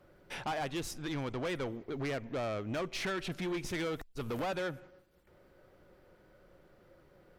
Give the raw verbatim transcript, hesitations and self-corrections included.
I, I just, you know, the way the we had uh, no church a few weeks ago because of the weather.